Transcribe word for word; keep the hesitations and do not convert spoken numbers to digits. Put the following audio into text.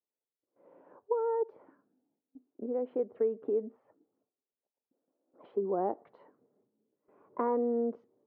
What? You know, she had three kids. She worked. And